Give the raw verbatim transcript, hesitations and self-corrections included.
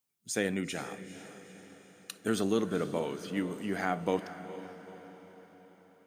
say a new job. There's a little bit of both. You you have both